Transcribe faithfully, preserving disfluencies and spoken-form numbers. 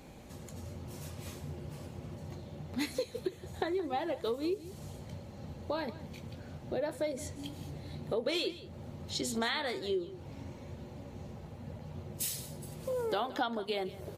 How you mad at Kobe? Why? Why that face? Kobe! She's mad at you. Don't come again.